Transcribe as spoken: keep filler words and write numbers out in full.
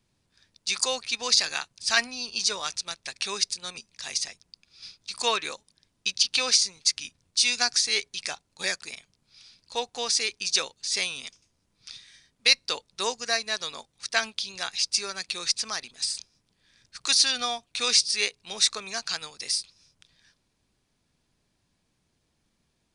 受講希望者がさんにん以上集まった教室のみ開催。受講料、いち教室につき中学生以下ごひゃくえん、高校生以上せんえん。別途道具代などの負担金が必要な教室もあります。複数の教室へ申し込みが可能です。